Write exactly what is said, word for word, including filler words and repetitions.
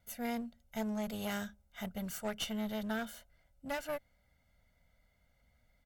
Catherine and Lydia had been fortunate enough never